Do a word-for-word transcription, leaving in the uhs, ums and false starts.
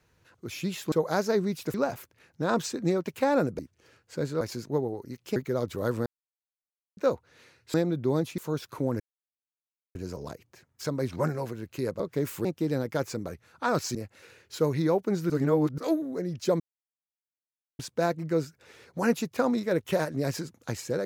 Well, she so as I reached the left, now I'm sitting here with the cat on the bed. So I said, I says, whoa, whoa, whoa, you can't get out, drive around. No. Slam the door, and she first corner. There's a light. Somebody's running over to the cab. Okay, Frank, get in. I got somebody. I don't see you. So he opens the door, you know, oh, and he jumps back and goes, why don't you tell me you got a cat? And I says, I said I